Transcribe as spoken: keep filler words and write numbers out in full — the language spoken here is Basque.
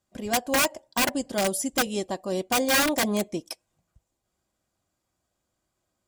Pribatuak arbitro auzitegietako epailearen gainetik.